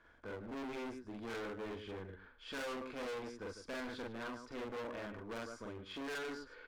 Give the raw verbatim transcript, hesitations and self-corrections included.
The movies, the Eurovision Showcase, the Spanish Announce Table, and Wrestling Cheers.